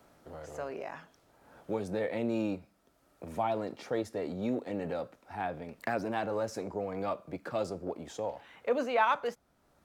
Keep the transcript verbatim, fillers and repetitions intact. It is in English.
Right, so right. yeah. Was there any violent traits that you ended up having as an adolescent growing up because of what you saw? It was the opposite.